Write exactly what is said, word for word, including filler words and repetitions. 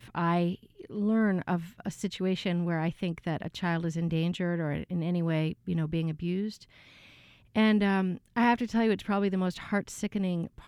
I learn of a situation where I think that a child is endangered or in any way, you know, being abused. And um, I have to tell you, it's probably the most heart-sickening